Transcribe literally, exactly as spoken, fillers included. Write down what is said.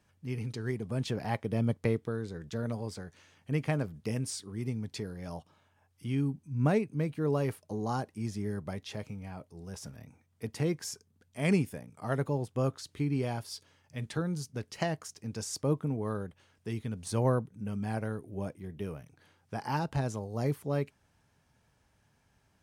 needing to read a bunch of academic papers or journals or any kind of dense reading material, you might make your life a lot easier by checking out listening. It takes anything, articles, books, P D Fs, and turns the text into spoken word that you can absorb no matter what you're doing. The app has a lifelike